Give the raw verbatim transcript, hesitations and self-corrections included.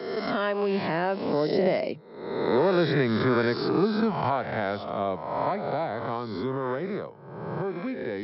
time we have for today. You're listening to an exclusive podcast of Fight Back on Zoomer Radio. Heard weekdays.